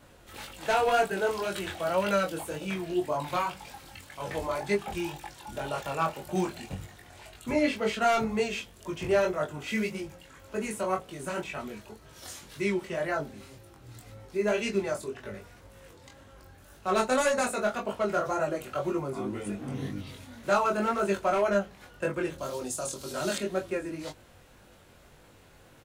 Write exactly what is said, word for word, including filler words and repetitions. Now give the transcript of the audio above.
dawa د نن ورځې خپرونه د صحیح اوبو بمبا او په ماجد کې د الله تعالی په کور کې میش مشران میش کوچنیان راټول شوي دي په دې ثواب کې ځان شامل کو دی هوښیاریان دي دې د هغې دنیا سوچ کړی الله تعالی دا صدقه په خپل دربار الله کې قبول او منظور کړي دا وه د نن ورځې خپرونه تر بلې خپرونې ستاسو په ګرانه خدمت کې حاضرېږم